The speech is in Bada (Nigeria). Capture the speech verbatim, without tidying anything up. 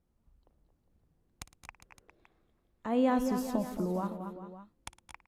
Ai asu sofloa.